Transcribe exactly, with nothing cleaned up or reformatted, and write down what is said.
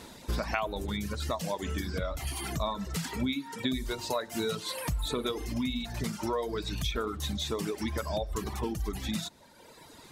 to Halloween. That's not why we do that. Um, we do events like this so that we can grow as a church and so that we can offer the hope of Jesus.